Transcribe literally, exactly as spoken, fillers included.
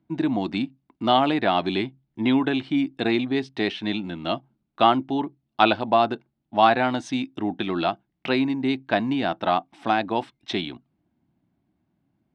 നരേന്ദ്രമോദി നാളെ രാവിലെ ന്യൂഡൽഹി റെയിൽവേ സ്റ്റേഷനിൽ നിന്ന് കാൺപൂർ, അലഹബാദ്, വാരാണസി റൂട്ടിലുള്ള ട്രെയിനിന്റെ കന്നിയാത്ര ഫ്ളാഗ് ഓഫ് ചെയ്യും.